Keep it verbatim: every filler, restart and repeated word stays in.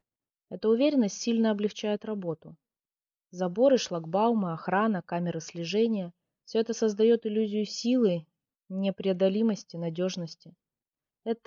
Эта уверенность сильно облегчает работу. Заборы, шлагбаумы, охрана, камеры слежения – все это создает иллюзию силы, непреодолимости, надежности. Это